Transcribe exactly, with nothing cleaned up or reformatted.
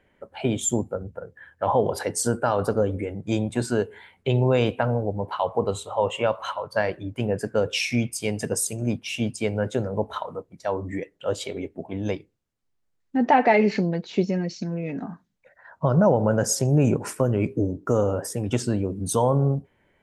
配速等等，然后我才知道这个原因，就是因为当我们跑步的时候需要跑在一定的这个区间，这个心率区间呢就能够跑得比较远，而且也不会累。那大概是什么区间的心率呢？哦，那我们的心率有分为五个心率，就是有 zone